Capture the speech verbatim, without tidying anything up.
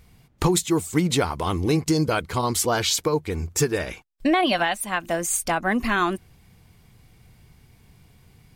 Post your free job on linkedin dot com slash spoken today. Many of us have those stubborn pounds